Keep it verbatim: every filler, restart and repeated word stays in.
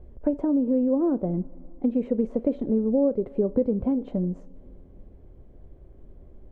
Pray tell me who you are, then, and you shall be sufficiently rewarded for your good intentions."